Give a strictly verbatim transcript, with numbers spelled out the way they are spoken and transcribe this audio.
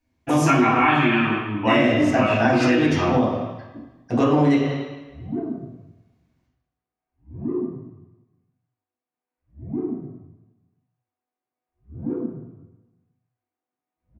Uma sacanagem, né? É, sacanagem, chega de conta. Agora vamos ver.